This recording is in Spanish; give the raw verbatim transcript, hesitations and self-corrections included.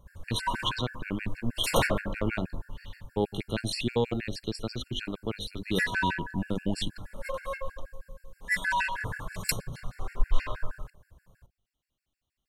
escuchas actualmente música hablando, o qué canciones que estás escuchando por estos días de, como de música.